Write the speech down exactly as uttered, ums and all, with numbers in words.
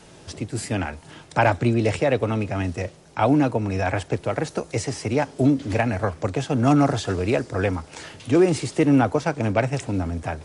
constitucional para privilegiar económicamente a una comunidad respecto al resto, ese sería un gran error, porque eso no nos resolvería el problema. Yo voy a insistir en una cosa que me parece fundamental.